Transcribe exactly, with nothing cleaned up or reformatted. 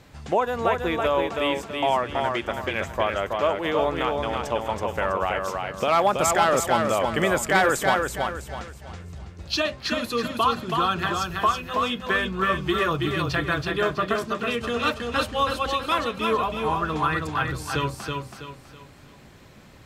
More than likely, More than likely though, though, these, these are going to be the finished product, product, but we will not know until Funko Fair arrives. arrives. But I want but the Skyrus one, though. one, Give me the Skyrus one. Jet Kuzo's Bakugan has finally been revealed. You can check that video from the video to your left, as well as watching my review of Armored Alliance episode.